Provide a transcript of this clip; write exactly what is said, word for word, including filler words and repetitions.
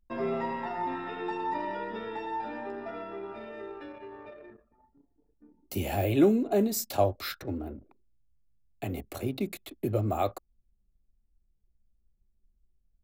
Die Heilung eines Taubstummen. Eine Predigt über Markus